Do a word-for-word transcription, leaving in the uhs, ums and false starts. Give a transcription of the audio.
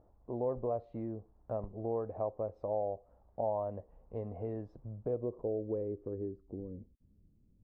The Lord bless you. Um, Lord, help us all on in his biblical way for his glory.